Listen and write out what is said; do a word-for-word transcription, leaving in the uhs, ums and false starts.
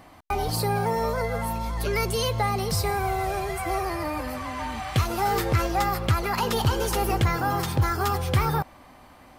Les choses, tu ne dis pas les choses. Allô, allô, allô, et bien, et je te paro, paro, paro.